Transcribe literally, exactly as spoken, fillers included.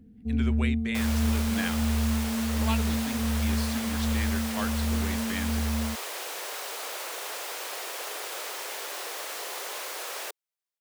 into the way bands live now. A lot of those things would be super standard parts of the way bands live.